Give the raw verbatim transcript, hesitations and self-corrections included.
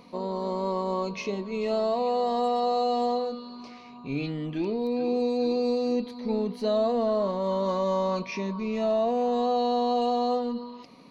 که بیاد این دود کوتاه که بیاد